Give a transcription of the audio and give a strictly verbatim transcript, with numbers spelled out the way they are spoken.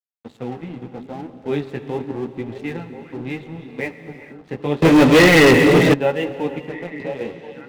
saúde, educação, depois setor produtivo, turismo, pesca, setor C N B, sociedade e